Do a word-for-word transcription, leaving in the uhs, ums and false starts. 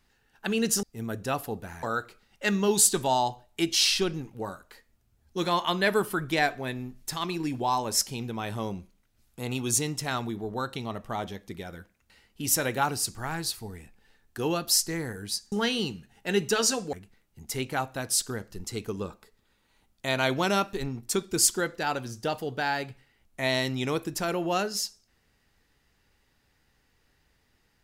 I mean, it's in my duffel bag. Work, and most of all, it shouldn't work. Look, I'll, I'll never forget when Tommy Lee Wallace came to my home, and he was in town. We were working on a project together. He said, I got a surprise for you. Go upstairs, lame, and it doesn't work, and take out that script and take a look. And I went up and took the script out of his duffel bag, and you know what the title was?